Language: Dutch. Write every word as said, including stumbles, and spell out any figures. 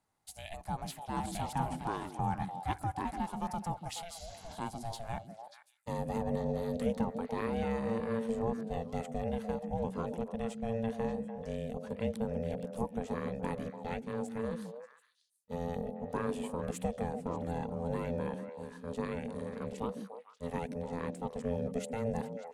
De inkomensverklaring zou snel verklaard worden. Ga kort uitleggen wat dat dan precies is. Hoe gaat het in zijn werk? Uh, we hebben een uh, drietal partijen uh, gezocht. Uh, deskundigen, onafhankelijke deskundigen, die op geen enkele manier betrokken zijn bij die lijkaanvraag. Uh, op basis van de stukken van de ondernemer uh, gaan zij uh, aan de slag. De rekenen ze uit wat is nu bestendig